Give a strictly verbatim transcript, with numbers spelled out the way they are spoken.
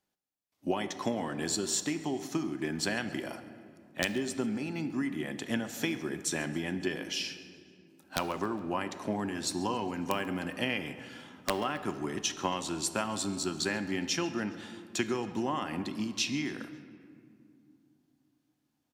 White corn is a staple food in Zambia and is the main ingredient in a favorite Zambian dish. However, white corn is low in vitamin A, a lack of which causes thousands of Zambian children to go blind each year.